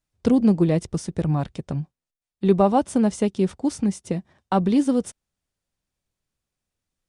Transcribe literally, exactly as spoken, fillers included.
Трудно гулять по супермаркетам. Любоваться на всякие вкусности, облизываться